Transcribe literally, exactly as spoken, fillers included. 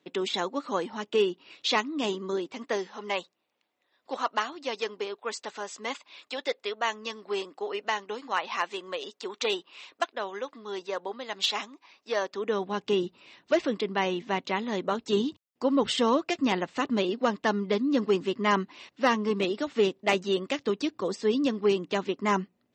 trụ sở Quốc hội Hoa Kỳ sáng ngày mười tháng tư hôm nay. Cuộc họp báo do dân biểu Christopher Smith, Chủ tịch Tiểu ban Nhân quyền của Ủy ban Đối ngoại Hạ viện Mỹ chủ trì, bắt đầu lúc mười giờ bốn mươi lăm sáng giờ thủ đô Hoa Kỳ, với phần trình bày và trả lời báo chí của một số các nhà lập pháp Mỹ quan tâm đến nhân quyền Việt Nam và người Mỹ gốc Việt đại diện các tổ chức cổ súy nhân quyền cho Việt Nam.